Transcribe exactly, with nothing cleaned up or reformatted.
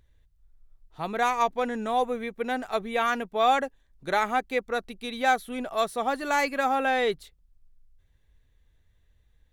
हमरा अपन नव विपणन अभियान पर ग्राहक के प्रतिक्रिया सुनि असहज लागि रहल अछि।